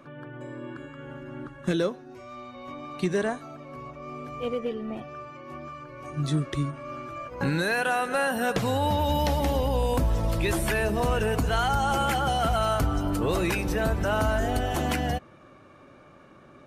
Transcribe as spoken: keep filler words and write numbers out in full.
Hello, किधर है? तेरे दिल में। झूठी मेरा महबूब किसे होरदा हो ही जाता है।